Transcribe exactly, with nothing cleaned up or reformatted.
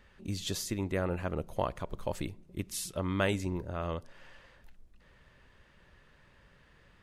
is just sitting down and having a quiet cup of coffee. It's amazing. Uh,